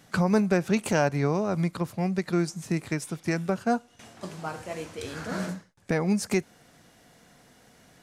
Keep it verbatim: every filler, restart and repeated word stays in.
Willkommen bei Frick Radio. Am Mikrofon begrüßen Sie Christoph Dirnbacher und Margarete Endel. Bei uns geht